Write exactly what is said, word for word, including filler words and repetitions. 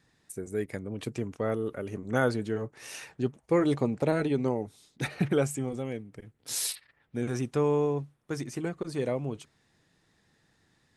estés dedicando mucho tiempo al, al gimnasio. Yo, yo por el contrario, no, lastimosamente. Necesito, pues sí, sí lo he considerado mucho.